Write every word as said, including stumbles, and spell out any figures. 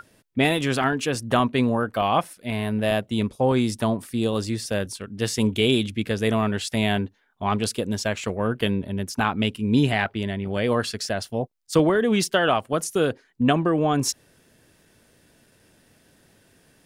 managers aren't just dumping work off, and that the employees don't feel, as you said, sort of disengaged because they don't understand, well, I'm just getting this extra work and, and it's not making me happy in any way or successful. So where do we start off? What's the number one